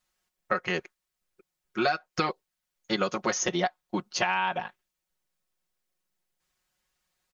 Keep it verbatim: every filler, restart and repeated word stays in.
Ok, plato. Y el otro pues sería cuchara.